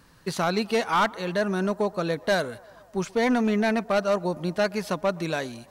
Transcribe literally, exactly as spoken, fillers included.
वैशाली के आठ एल्डरमैनों को कलेक्टर पुष्पेंद्र मीणा ने पद और गोपनीयता की शपथ दिलाई।